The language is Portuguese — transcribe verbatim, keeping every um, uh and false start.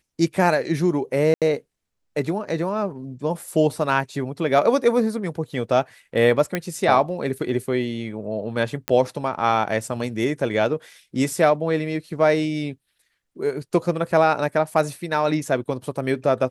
E, cara, eu juro, é. É de uma, é de uma, de uma força narrativa muito legal. Eu vou, eu vou resumir um pouquinho, tá? É, basicamente, esse Tá. álbum, ele foi, ele foi uma homenagem póstuma a, a essa mãe dele, tá ligado? E esse álbum, ele meio que vai eh, tocando naquela, naquela fase final ali, sabe? Quando a pessoa tá meio, tá, tá